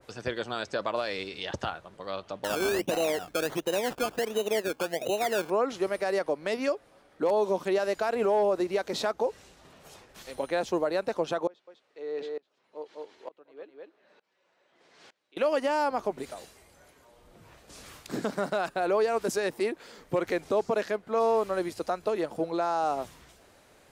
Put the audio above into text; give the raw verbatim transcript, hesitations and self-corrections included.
Es decir, que es una bestia parda y, y ya está. Tampoco, tampoco sí, pero, pero si tenemos que hacer, yo creo que como juegan los roles, yo me quedaría con medio, luego cogería de carry, luego diría que Shaco. En cualquiera de sus variantes, con Shaco es, pues, es o, o, otro nivel, nivel. Y luego ya más complicado. Luego ya no te sé decir, porque en top, por ejemplo, no lo he visto tanto y en jungla